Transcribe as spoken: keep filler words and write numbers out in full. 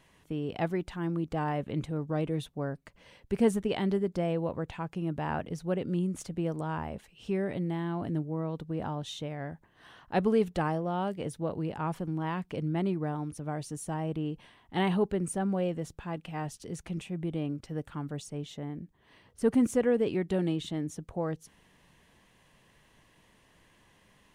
every time we dive into a writer's work, because at the end of the day, what we're talking about is what it means to be alive, here and now in the world we all share. I believe dialogue is what we often lack in many realms of our society, and I hope in some way this podcast is contributing to the conversation. So consider that your donation supports